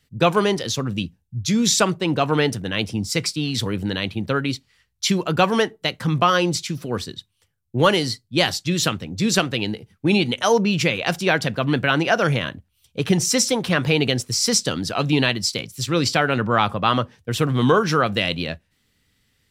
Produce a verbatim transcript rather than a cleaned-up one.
government as sort of the do-something government of the nineteen sixties or even the nineteen thirties to a government that combines two forces. One is, yes, do something, do something. And we need an L B J, F D R-type government. But on the other hand, a consistent campaign against the systems of the United States. This really started under Barack Obama. There's sort of a merger of the idea.